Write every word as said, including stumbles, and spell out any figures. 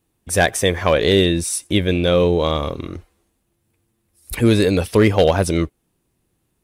exact same how it is, even though um, who is it in the three hole hasn't